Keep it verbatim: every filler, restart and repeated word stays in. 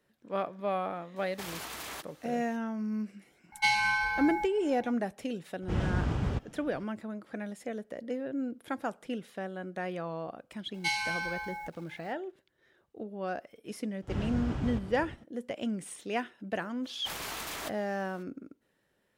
Vad, vad, vad är du stolt över? Um, ja, men det är de där tillfällena, tror jag, man kan generalisera lite. Det är framförallt tillfällen där jag kanske inte har vågat lita på mig själv. Och i synnerhet i min nya, lite ängsliga bransch. Um,